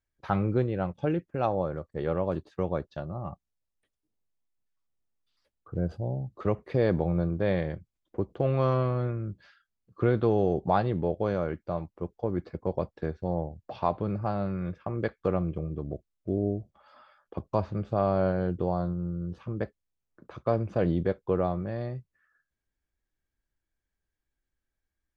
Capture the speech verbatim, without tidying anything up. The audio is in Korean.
당근이랑 컬리플라워 이렇게 여러 가지 들어가 있잖아. 그래서 그렇게 먹는데 보통은 그래도 많이 먹어야 일단 볼컵이 될 것 같아서 밥은 한 삼백 그램 정도 먹고 닭가슴살도 한 삼백, 닭가슴살 이백 그램에